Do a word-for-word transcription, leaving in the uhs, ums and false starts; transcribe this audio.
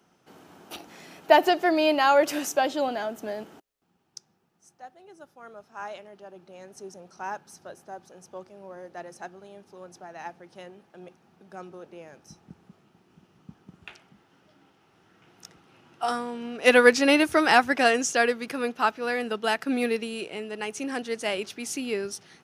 That's it for me, and now we're to a special announcement. Stepping is a form of high energetic dance using claps, footsteps, and spoken word that is heavily influenced by the African gumboot dance. Um, it originated from Africa and started becoming popular in the black community in the nineteen hundreds at H B C Us.